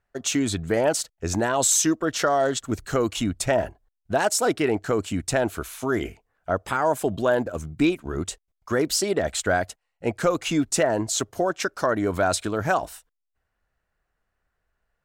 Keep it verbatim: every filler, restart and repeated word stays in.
Choose Advanced is now supercharged with C O Q ten. That's like getting C O Q ten for free. Our powerful blend of beetroot, grapeseed extract, and C O Q ten supports your cardiovascular health.